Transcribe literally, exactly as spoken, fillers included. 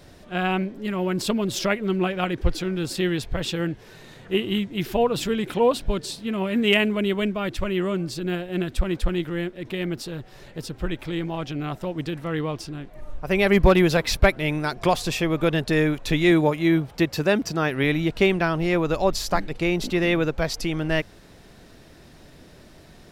Um, you know, when someone's striking them like that, he puts her under serious pressure, and he, he fought us really close. But you know, in the end, when you win by twenty runs in a in a twenty twenty game, it's a it's a pretty clear margin, and I thought we did very well tonight. I think everybody was expecting that Gloucestershire were going to do to you what you did to them tonight. Really, you came down here with the odds stacked against you. They were the best team in there.